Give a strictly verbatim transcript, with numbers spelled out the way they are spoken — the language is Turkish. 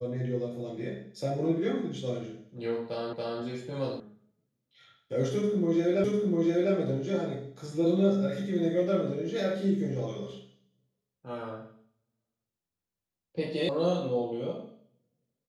Sana veriyorlar falan diye. Sen bunu biliyor muydun hiç daha önce? Yok, daha daha önce hiç duymadım. Ya üç dört gün boyunca evlen dört gün boyunca evlenmeden önce, hani, kızlarını erkek evine göndermeden önce erkeği ilk önce alıyorlar. Ha. Peki sonra ne oluyor?